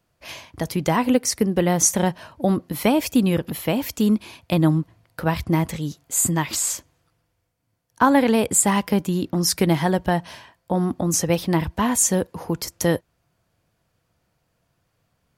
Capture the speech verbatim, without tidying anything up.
dat u dagelijks kunt beluisteren om vijftien uur vijftien en om kwart na drie 's nachts. Allerlei zaken die ons kunnen helpen om onze weg naar Pasen goed te